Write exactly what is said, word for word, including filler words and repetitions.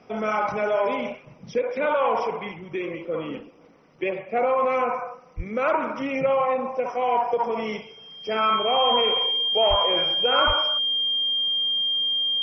مرد ندارید چه تلاش بیهوده میکنید؟ بهتر آن است مرگی را انتخاب بکنید که همراه با عزت